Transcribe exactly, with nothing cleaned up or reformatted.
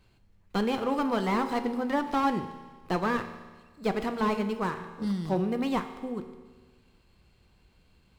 ตอนนี้รู้กันหมดแล้วใครเป็นคนเริ่มต้นแต่ว่าอย่าไปทำลายกันดีกว่าผมเนี่ยไม่อยากพูด